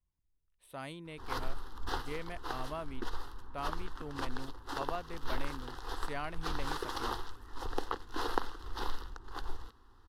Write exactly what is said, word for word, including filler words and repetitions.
ਸਾਈਂ ਨੇ ਕਿਹਾ, ਜੇ ਮੈਂ ਆਵਾਂ ਵੀ ਤਾਂ ਵੀ ਤੂੰ ਮੈਨੂੰ ਹਵਾ ਦੇ ਬਣੇ ਨੂੰ ਸਿਆਣ ਹੀ ਨਹੀਂ ਸਕਣਾ.